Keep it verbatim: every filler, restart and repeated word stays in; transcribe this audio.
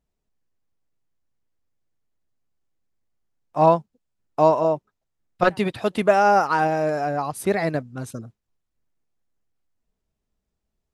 اه اه اه. فانت بتحطي بقى ع- عصير عنب مثلا.